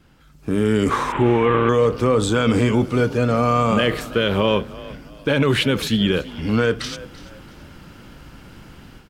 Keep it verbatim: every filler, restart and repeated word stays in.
Churo, to zemi upletená. Nechte ho, ten už nepřijde. Nepř...